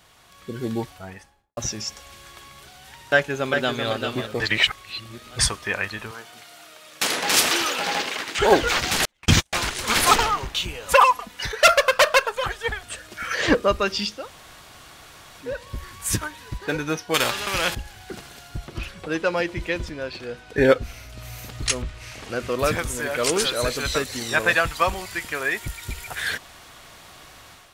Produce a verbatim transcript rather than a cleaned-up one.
Držu. Nice. Asist. Tak ty zamrdám, jo, dám. Když jsou ty I D dohy. Oh. Co? Natačíš to? Cože? Ten jde do spoda. Dobré. Tady tam mají ty keci naše. Jo. To, ne tohle, to neříkal už, ale to předtím. Já tady dám dva multikilly.